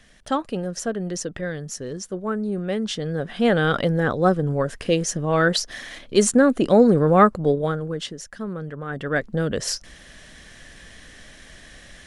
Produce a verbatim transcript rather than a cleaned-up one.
Talking of sudden disappearances, the one you mention of Hannah in that Leavenworth case of ours is not the only remarkable one which has come under my direct notice.